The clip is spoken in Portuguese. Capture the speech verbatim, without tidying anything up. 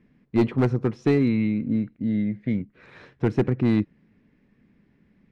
E a gente começa a torcer e, e, e enfim, torcer para que